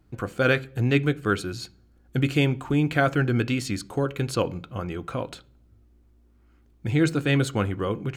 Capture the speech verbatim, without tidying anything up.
prophetic, enigmatic verses, and became Queen Catherine de' Medici's court consultant on the occult. And here's the famous one he wrote, which